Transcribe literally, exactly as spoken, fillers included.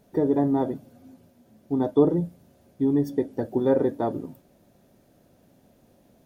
Una gran nave, una torre y un espectacular retablo.